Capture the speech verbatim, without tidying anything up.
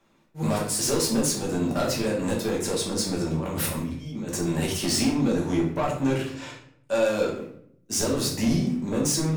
Maar zelfs mensen met een uitgebreid netwerk, zelfs mensen met een warme familie, met een hecht gezin, met een goede partner, uh, zelfs die mensen